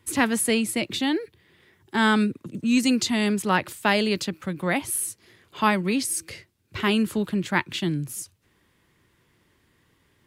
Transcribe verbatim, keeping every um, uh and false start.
have a C-section, um, using terms like failure to progress, high risk, painful contractions.